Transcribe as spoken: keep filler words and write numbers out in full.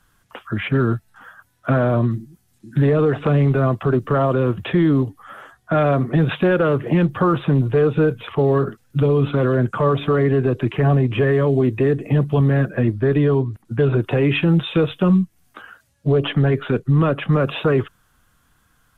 for sure. Um, the other thing that I'm pretty proud of too, um, instead of in-person visits for those that are incarcerated at the county jail, we did implement a video visitation system, which makes it much, much safer